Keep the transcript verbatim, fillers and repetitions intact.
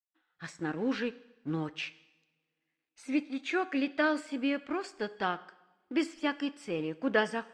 а снаружи ночь. Светлячок летал себе просто так, без всякой цели, куда захочет.